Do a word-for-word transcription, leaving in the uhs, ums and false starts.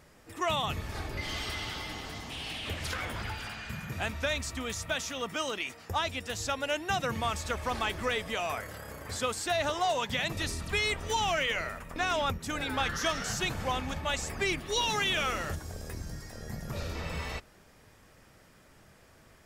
Gron! And thanks to his special ability, I get to summon another monster from my graveyard. So say hello again to Speed Warrior! Now I'm tuning my junk Synchron with my Speed Warrior!